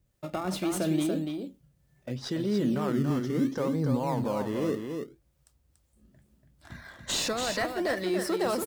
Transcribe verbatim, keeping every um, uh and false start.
Dance recently? Actually, Actually not really. Not really. Tell me more about it. Sure, sure definitely. definitely. So there was